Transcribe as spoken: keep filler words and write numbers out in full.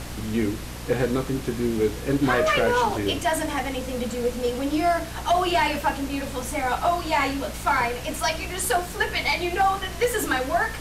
you. It had nothing to do with my attraction oh, to you. It doesn't have anything to do with me. When you're, oh yeah, you're fucking beautiful, Sarah. Oh yeah, you look fine. It's like you're just so flippant and you know that this is my work.